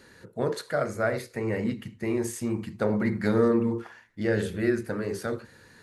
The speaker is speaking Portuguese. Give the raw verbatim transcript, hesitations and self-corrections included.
Quantos casais tem aí que tem assim, que estão brigando e às vezes também, sabe?